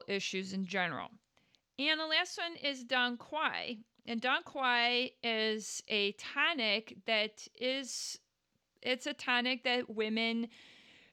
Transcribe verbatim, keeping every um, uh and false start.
issues in general. And the last one is Dong Quai. And Dong Quai is a tonic that is, it's a tonic that women